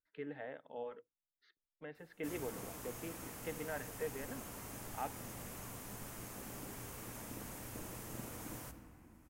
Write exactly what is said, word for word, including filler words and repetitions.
skill है और मैं इसे स्किल ही बोलूँगा क्योंकि इसके बिना रहते हुए ना आप